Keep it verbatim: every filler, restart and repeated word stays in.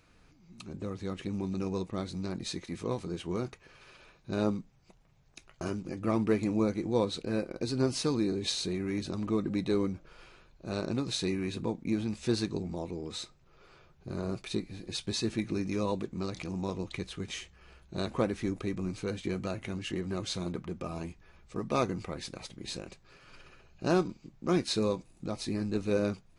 Dorothy Hodgkin won the Nobel Prize in nineteen sixty-four for this work, um, and a groundbreaking work it was. Uh, as an ancillary to this series, I'm going to be doing uh, another series about using physical models, uh, specifically the orbit molecular model kits, which uh, quite a few people in first year biochemistry have now signed up to buy for a bargain price, it has to be said. Um, right, so that's the end of uh,